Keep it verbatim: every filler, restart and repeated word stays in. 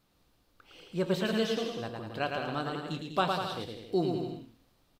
Y a pesar de eso, la contrata la madre y pasa a ser un